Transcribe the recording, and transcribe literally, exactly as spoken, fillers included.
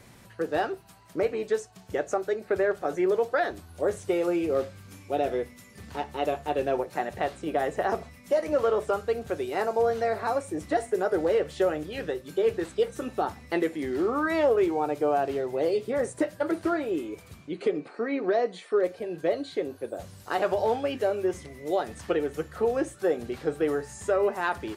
For them, maybe just get something for their fuzzy little friend, or scaly, or whatever. I, I, don't, I don't know what kind of pets you guys have. Getting a little something for the animal in their house is just another way of showing you that you gave this gift some thought. And if you really want to go out of your way, here's tip number three. You can pre-reg for a convention for them. I have only done this once, but it was the coolest thing because they were so happy.